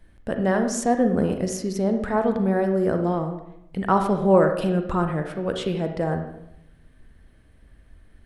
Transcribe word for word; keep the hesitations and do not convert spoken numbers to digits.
But now suddenly, as Suzanne prattled merrily along, an awful horror came upon her for what she had done.